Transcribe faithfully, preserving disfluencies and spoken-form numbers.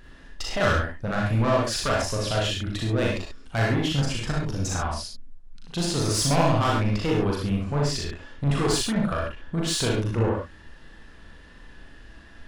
Terror that I can well express lest I should be too late, I reached Mister Templeton's house, just as a small mahogany table was being hoisted into a spring cart which stood at the door.